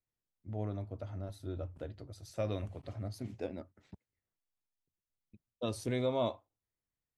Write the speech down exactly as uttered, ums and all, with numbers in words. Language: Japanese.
ボールのこと話すだったりとかさ、サードのこと話すみたいな。あ、それがまあ、